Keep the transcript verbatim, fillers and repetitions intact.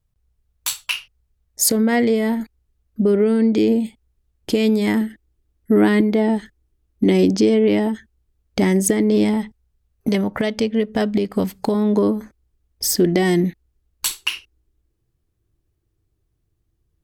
Somalia, Burundi, Kenya, Rwanda, Nigeria, Tanzania, Democratic Republic of Congo, Sudan.